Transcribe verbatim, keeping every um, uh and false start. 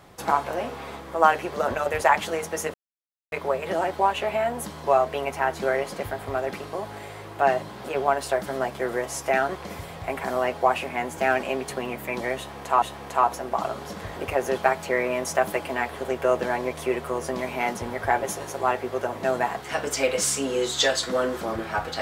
properly. A lot of people don't know there's actually a specific way to like wash your hands. Well, being a tattoo artist is different from other people, but you want to start from like your wrists down and kind of like wash your hands down in between your fingers, tops, tops and bottoms, because there's bacteria and stuff that can actually build around your cuticles and your hands and your crevices. A lot of people don't know that. Hepatitis C is just one form of hepatitis.